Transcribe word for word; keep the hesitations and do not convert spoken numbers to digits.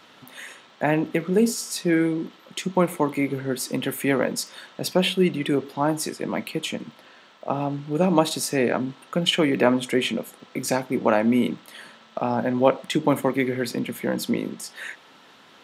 And it relates to two point four gigahertz interference, especially due to appliances in my kitchen. Um, without much to say, I'm going to show you a demonstration of exactly what I mean uh, and what two point four gigahertz interference means.